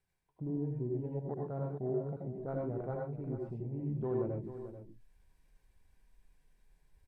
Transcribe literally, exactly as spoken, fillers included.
Clubes debían aportar con un capital de arranque de cien mil dólares.